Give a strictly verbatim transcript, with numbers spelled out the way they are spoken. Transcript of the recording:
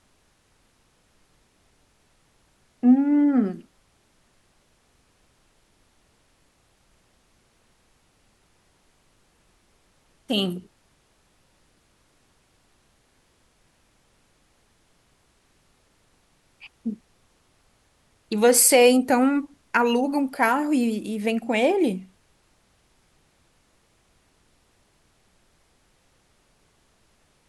Hum, sim. E você então aluga um carro e, e vem com ele?